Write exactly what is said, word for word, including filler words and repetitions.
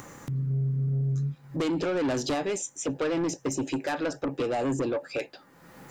Dentro de las llaves se pueden especificar las propiedades del objeto.